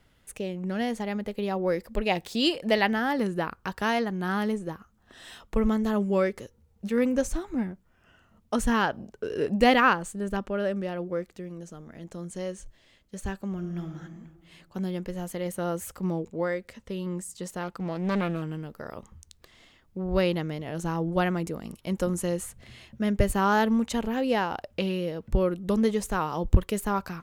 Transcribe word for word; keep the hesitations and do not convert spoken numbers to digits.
que no necesariamente quería work, porque aquí de la nada les da, acá de la nada les da por mandar work during the summer. O sea, dead ass les da por enviar work during the summer. Entonces yo estaba como, no, man. Cuando yo empecé a hacer esos como work things, yo estaba como, no, no, no, no, no, girl. Wait a minute, o sea, what am I doing? Entonces me empezaba a dar mucha rabia eh, por dónde yo estaba o por qué estaba acá.